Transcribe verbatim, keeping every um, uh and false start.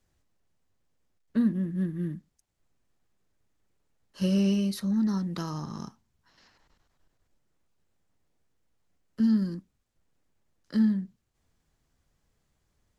うんうんうんうん。へえ、そうなんだ。うん、うん、